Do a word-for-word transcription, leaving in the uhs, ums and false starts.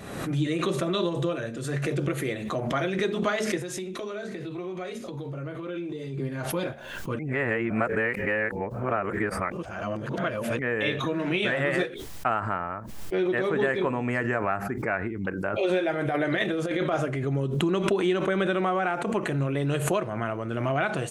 vienen costando dos dólares. Entonces, ¿qué tú prefieres? ¿Comprar el que tu país, que es de cinco dólares, que es tu propio país, o comprar mejor el de, que viene de afuera? Porque... Y más de que comprar, exacto. Economía. Entonces, ajá. Eso ya es economía ya básica, en verdad. Entonces, lamentablemente, entonces, ¿qué pasa? Que como tú no puedes, y no puedes meterlo más barato porque no le no hay forma, mano. Cuando lo más barato es